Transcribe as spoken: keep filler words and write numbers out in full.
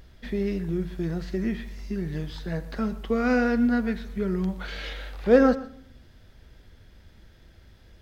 Filho, fais danser les filles de Saint-Antoine avec son violon. Fais danser